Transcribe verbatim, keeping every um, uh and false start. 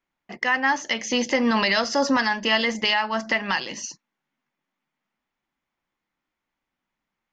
Cercanas existen numerosos manantiales de aguas termales.